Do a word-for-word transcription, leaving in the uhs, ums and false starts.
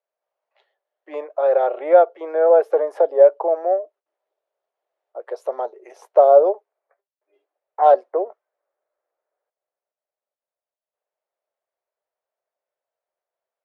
Pin, a ver, arriba Pinedo va a estar en salida como, acá está mal, estado alto,